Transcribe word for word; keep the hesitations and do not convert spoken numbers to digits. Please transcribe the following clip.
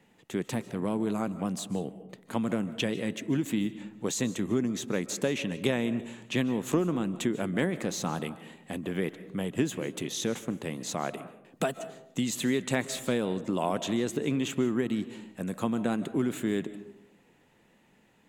To attack the railway line once more. Commandant J H Ulufi was sent to Hoorningspruit Station again, General Vroneman to America Siding, and De Wet made his way to Surfontein Siding. But these three attacks failed largely as the English were ready, and the Commandant Ulufi